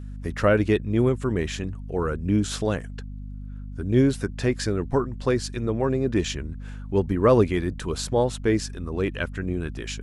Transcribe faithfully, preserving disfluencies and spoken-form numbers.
They try to get new information or a new slant. The news that takes an important place in the morning edition will be relegated to a small space in the late afternoon edition.